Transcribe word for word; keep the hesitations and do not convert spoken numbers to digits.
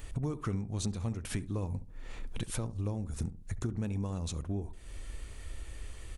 A workroom wasn't a hundred feet long, but it felt longer than a good many miles I'd walk.